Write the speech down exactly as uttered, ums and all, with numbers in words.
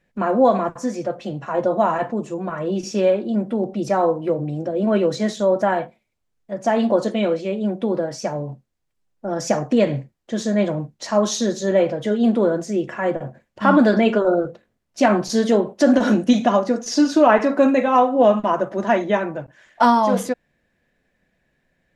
买沃尔玛自己的品牌的话，还不如买一些印度比较有名的，因为有些时候在呃在英国这边有一些印度的小呃小店，就是那种超市之类的，就印度人自己开的，他们嗯。的那个酱汁就真的很地道，就吃出来就跟那个奥沃尔玛的不太一样的。哦，就就